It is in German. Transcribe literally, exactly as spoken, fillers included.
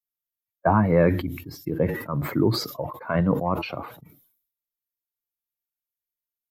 Daher gibt es direkt am Fluss auch keine Ortschaften.